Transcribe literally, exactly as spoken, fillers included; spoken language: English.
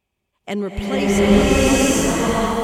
and replace it.